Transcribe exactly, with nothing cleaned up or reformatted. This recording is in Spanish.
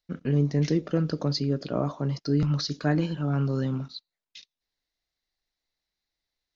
Lo intentó y pronto consiguió trabajo en estudios musicales grabando demos.